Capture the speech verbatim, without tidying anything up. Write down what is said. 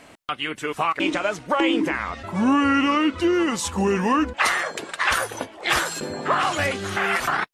You two fuck each other's brains out. Great idea, Squidward. Holy crap!